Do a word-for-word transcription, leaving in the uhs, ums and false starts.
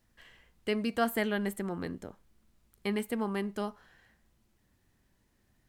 Te invito a hacerlo en este momento. En este momento,